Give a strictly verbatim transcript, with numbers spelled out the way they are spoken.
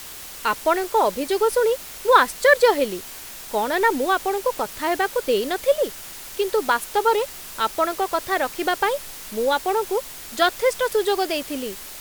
ଆପଣଙ୍କ ଅଭିଯୋଗ ଶୁଣି ମୁଁ ଆଶ୍ଚର୍ଯ୍ୟ ହେଲି, କ'ଣ ନା ମୁଁ ଆପଣଙ୍କୁ କଥା ହେବାକୁ ଦେଇନଥିଲି, କିନ୍ତୁ ବାସ୍ତବରେ ଆପଣଙ୍କ କଥା ରଖିବା ପାଇଁ ମୁଁ ଆପଣଙ୍କୁ ଯଥେଷ୍ଟ ସୁଯୋଗ ଦେଇଥିଲି।